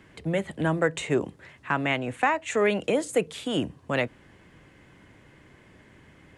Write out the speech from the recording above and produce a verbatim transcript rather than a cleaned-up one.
Myth number two, how manufacturing is the key when it